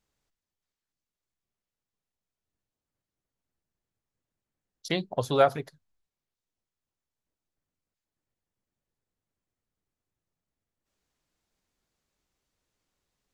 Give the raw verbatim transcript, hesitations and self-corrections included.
Sí, o Sudáfrica.